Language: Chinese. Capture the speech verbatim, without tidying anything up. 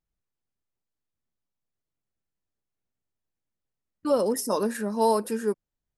对，我小的时候就是